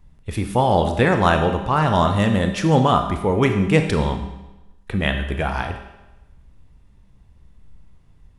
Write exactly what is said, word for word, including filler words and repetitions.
If he falls, they're liable to pile on him and chew him up before we can get to him," commanded the guide.